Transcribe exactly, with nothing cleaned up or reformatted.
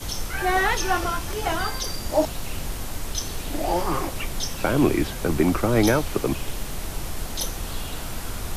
Families have been crying out for them.